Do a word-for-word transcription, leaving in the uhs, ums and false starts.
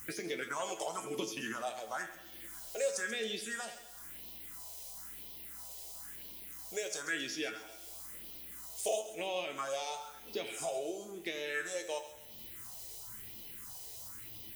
聖經裏邊我講咗好多次㗎啦，係咪？呢個字係咩意思咧？呢個字係咩意思啊？福咯，係咪啊？即係好嘅呢一個